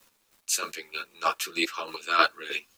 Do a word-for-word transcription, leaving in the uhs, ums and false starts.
something not to leave home without, really.